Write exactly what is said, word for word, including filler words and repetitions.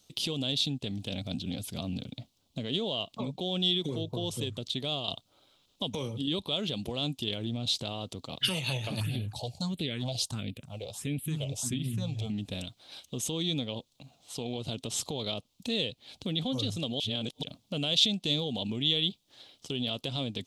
適応内申点みたいな感じのやつがあるんだよね。なんか要は向こうにいる高校生たちが、まあ、よくあるじゃん、ボランティアやりましたとか、はいはいはいはい、こんなことやりましたみたいな、あるいは先生からの推薦文みたいな、うん、そういうのが総合されたスコアがあって、でも日本人はそんなもんしないじゃん。だから内申点をまあ無理やりそれに当てはめて